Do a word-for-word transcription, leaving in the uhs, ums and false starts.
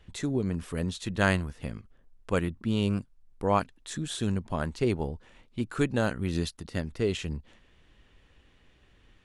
two women friends to dine with him, but it being brought too soon upon table, he could not resist the temptation,